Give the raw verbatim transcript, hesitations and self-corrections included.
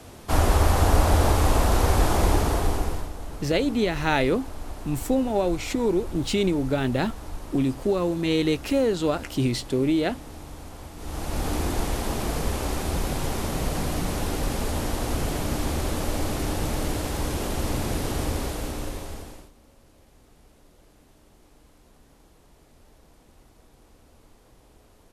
Zaidi ya hayo, mfumo wa ushuru nchini Uganda ulikuwa umeelekezwa kihistoria